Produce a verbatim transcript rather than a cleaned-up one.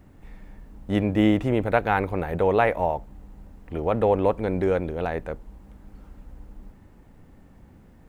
ยินดีที่มีพนักงานคนไหนโดนไล่ออกหรือว่าโดนลดเงินเดือนหรืออะไรแต่